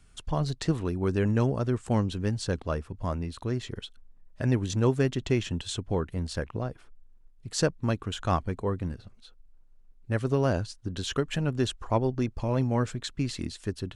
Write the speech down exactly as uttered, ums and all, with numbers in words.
Positively were there no other forms of insect life upon these glaciers, and there was no vegetation to support insect life, except microscopic organisms. Nevertheless, the description of this probably polymorphic species fits a